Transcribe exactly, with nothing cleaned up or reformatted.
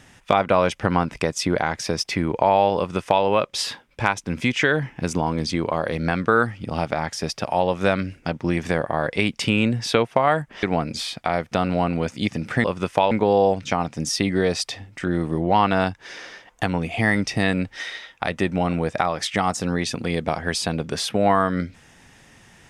five dollars per month gets you access to all of the follow-ups, past and future. As long as you are a member, you'll have access to all of them. I believe there are eighteen so far. Good ones. I've done one with Ethan Pringle of the Follow Goal, Jonathan Segrist, Drew Ruwana, Emily Harrington. I did one with Alex Johnson recently about her Send of the Swarm.